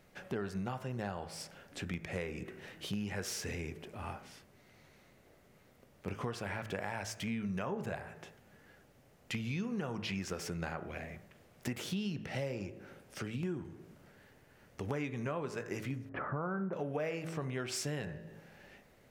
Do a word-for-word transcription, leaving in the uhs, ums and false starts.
There is nothing else to be paid. He has saved us. But of course, I have to ask, do you know that? Do you know Jesus in that way? Did he pay for you? The way you can know is that if you've turned away from your sin,